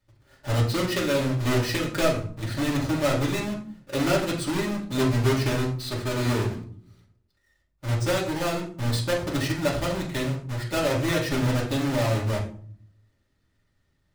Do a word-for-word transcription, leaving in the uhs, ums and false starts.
הרצון שלהם ליישר קו לפני ניחום האבלים אינם רצויים לדידו של סופר איוב. מצא הגורל, מספר חודשים לאחר מכן, נפטר אביה של מורתנו האהובה.